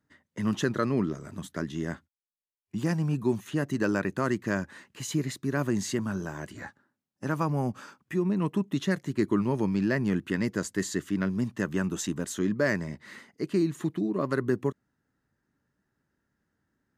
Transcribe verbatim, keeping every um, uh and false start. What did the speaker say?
E non c'entra nulla la nostalgia. Gli animi gonfiati dalla retorica che si respirava insieme all'aria. Eravamo più o meno tutti certi che col nuovo millennio il pianeta stesse finalmente avviandosi verso il bene e che il futuro avrebbe portato